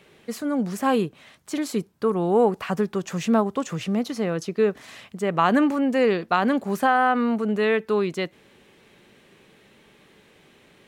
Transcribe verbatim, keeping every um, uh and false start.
수능 무사히 치를 수 있도록 다들 또 조심하고 또 조심해 주세요. 지금 이제 많은 분들, 많은 고삼 분들 또 이제